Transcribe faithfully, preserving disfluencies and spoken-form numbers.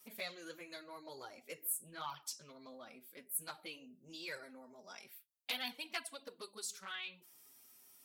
family living their normal life. It's not a normal life. It's nothing near a normal life. And I think that's what the book was trying